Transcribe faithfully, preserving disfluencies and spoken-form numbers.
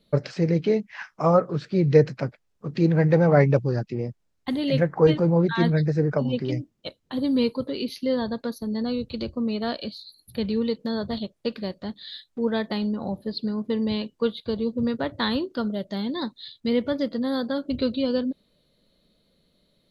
Birth से लेके और उसकी डेथ तक वो तीन घंटे में वाइंड अप हो जाती है. अरे इनफैक्ट कोई लेकिन कोई मूवी तीन आज घंटे से भी कम होती है. लेकिन अरे मेरे को तो इसलिए ज्यादा पसंद है ना, क्योंकि देखो मेरा स्केड्यूल इतना ज्यादा हेक्टिक रहता है. पूरा टाइम मैं ऑफिस में हूँ, फिर मैं कुछ कर रही हूँ, फिर मेरे पास टाइम कम रहता है ना. मेरे पास इतना ज्यादा फिर क्योंकि अगर